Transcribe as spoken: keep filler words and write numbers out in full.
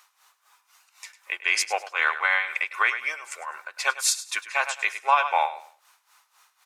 A baseball player wearing a gray uniform attempts to catch a fly ball.